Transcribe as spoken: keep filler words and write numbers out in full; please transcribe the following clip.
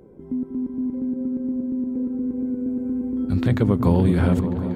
And think of a goal you have